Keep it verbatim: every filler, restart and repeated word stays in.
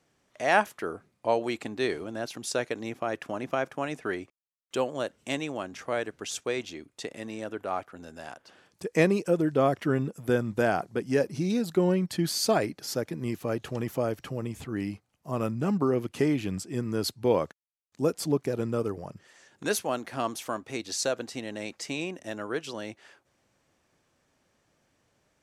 After, all we can do, and that's from Second Nephi twenty-five twenty-three, don't let anyone try to persuade you to any other doctrine than that. To any other doctrine than that. But yet he is going to cite Second Nephi twenty-five twenty-three on a number of occasions in this book. Let's look at another one. This one comes from pages seventeen and eighteen, and originally